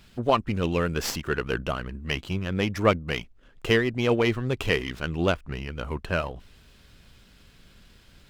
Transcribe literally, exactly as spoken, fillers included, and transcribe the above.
want me to learn the secret of their diamond making, and they drugged me, carried me away from the cave, and left me in the hotel.